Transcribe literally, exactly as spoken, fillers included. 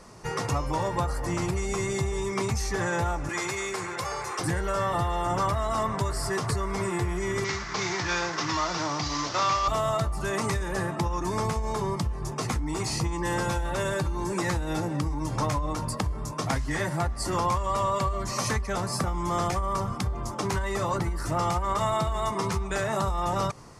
هوا وقتی میشه ابری دلم واسه تو میگیره منم قطره بارون که میشینه روی موهات اگه حتی شکستم من نیاری خم به